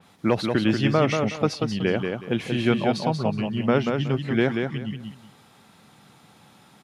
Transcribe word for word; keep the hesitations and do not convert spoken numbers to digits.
Lorsque, Lorsque les images sont très similaires, elles fusionnent ensemble en une image binoculaire unique.